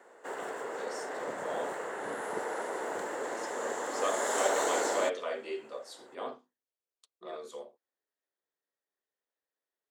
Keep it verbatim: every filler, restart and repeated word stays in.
Sagen wir einfach mal zwei, drei Läden dazu, ja? Ja. So.